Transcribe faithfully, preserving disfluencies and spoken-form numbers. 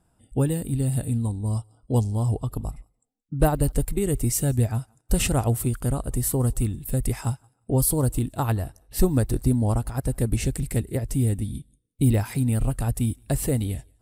ولا إله إلا الله والله أكبر. بعد التكبيرة السابعة تشرع في قراءة سورة الفاتحة وسورة الأعلى، ثم تتم ركعتك بشكلك الاعتيادي إلى حين الركعة الثانية.